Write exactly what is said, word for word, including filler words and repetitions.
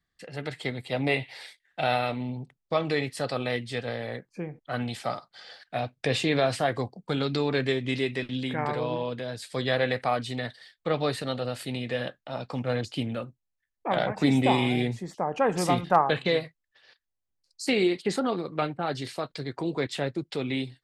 Sai perché? Perché a me, ehm, quando ho iniziato a leggere Sì, anni fa, eh, piaceva, sai, co- quell'odore de- di- del cavolo. libro, de- sfogliare le pagine, però poi sono andato a finire a comprare il Kindle. Vabbè, Eh, ma ci sta, eh, quindi ci sta, c'ha i suoi sì, vantaggi. perché sì, ci sono vantaggi, il fatto che comunque c'hai tutto lì,